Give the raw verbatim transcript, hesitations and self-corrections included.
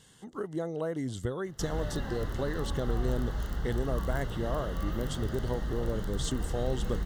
A number of young ladies, very talented uh, players coming in and in our backyard. You mentioned the Good Hope girl out of uh, Sioux Falls, but